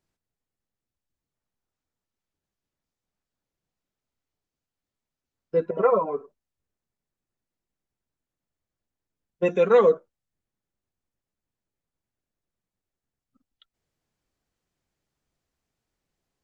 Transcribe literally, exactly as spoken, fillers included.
De terror, de terror.